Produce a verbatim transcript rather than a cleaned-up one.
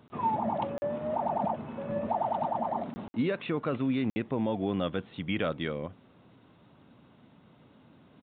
I jak się okazuje, nie pomogło nawet C B Radio.